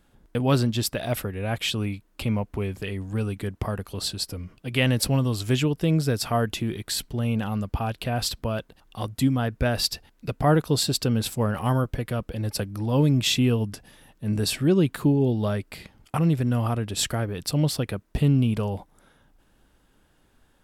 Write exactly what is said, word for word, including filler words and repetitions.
It wasn't just the effort. It actually came up with a really good particle system. Again, it's one of those visual things that's hard to explain on the podcast, but I'll do my best. The particle system is for an armor pickup, and it's a glowing shield and this really cool, like, I don't even know how to describe it. It's almost like a pin needle.